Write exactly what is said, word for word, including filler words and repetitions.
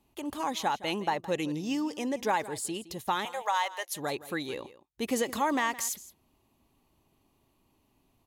and car shopping by putting you in the driver's seat to find a ride that's right for you. Because at CarMax,